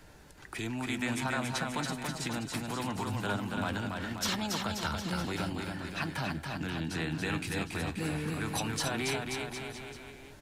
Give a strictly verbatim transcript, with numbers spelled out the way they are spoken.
괴물이 된 사람의 첫 번째 특징은 부끄러움을 모른다는 말은 참인 것 같다. 뭐 이런 한탄을 이제 내놓기도 했고요. 그리고 검찰이